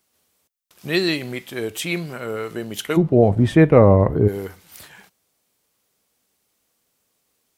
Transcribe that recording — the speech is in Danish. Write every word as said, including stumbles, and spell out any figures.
Nede i mit øh, team øh, ved mit skrivebord, vi sætter øh,